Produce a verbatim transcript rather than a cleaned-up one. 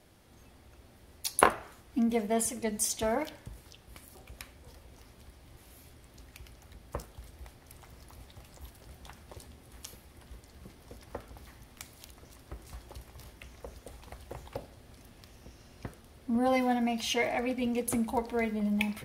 And give this a good stir. Really want to make sure everything gets incorporated in there